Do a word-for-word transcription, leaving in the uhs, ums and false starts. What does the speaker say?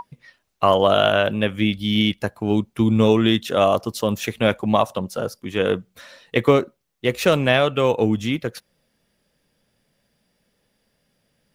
ale nevidí takovou tu knowledge a to, co on všechno jako má v tom C S ku, že jako jak šel Neo do O G, tak